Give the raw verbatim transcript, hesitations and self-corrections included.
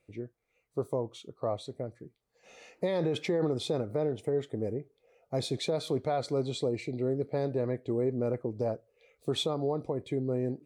for folks across the country. And as chairman of the Senate Veterans Affairs Committee, I successfully passed legislation during the pandemic to waive medical debt for some one point two million